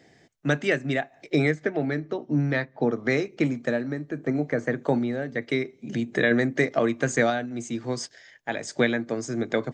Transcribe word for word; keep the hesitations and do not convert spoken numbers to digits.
Matías, mira, en este momento me acordé que literalmente tengo que hacer comida, ya que literalmente ahorita se van mis hijos a la escuela, entonces me tengo que